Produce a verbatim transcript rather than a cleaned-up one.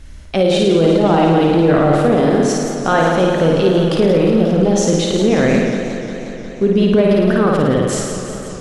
As you and I, my dear, are friends, I think that any carrying of a message to Mary would be breaking confidence.